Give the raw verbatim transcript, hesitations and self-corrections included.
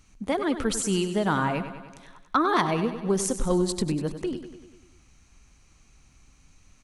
Then I perceived that I, I was supposed to be the thief.